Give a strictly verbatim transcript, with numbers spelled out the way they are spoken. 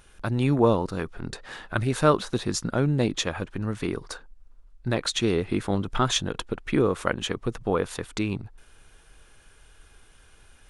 A new world opened, and he felt that his own nature had been revealed. Next year he formed a passionate but pure friendship with a boy of fifteen.